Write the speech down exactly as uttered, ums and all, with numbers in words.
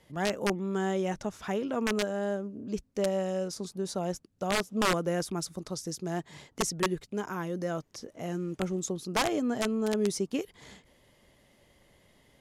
Nei, om jeg tar feil da, men uh, litt uh, sånn som du sa i stad, noe av det som er så fantastisk med disse produktene er jo det at en person som, som deg, en, en musiker,